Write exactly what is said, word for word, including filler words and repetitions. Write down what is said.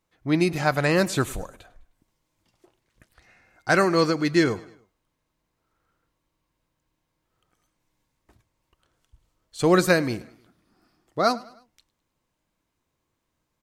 We need to have an answer for it. I don't know that we do. So what does that mean? Well,